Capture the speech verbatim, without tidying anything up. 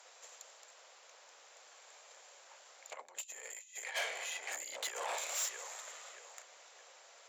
обучающее видео.